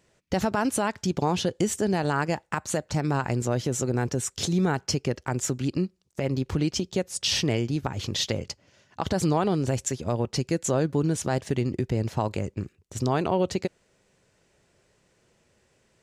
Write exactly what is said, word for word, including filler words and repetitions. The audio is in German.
Der Verband sagt, die Branche ist in der Lage, ab September ein solches sogenanntes Klimaticket anzubieten, wenn die Politik jetzt schnell die Weichen stellt. Auch das neunundsechzig Euro Ticket soll bundesweit für den Ö P N V gelten. Das neun Euro Ticket